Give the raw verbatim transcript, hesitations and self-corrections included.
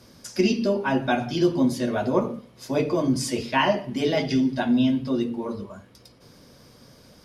Adscrito al Partido Conservador, fue concejal del Ayuntamiento de Córdoba.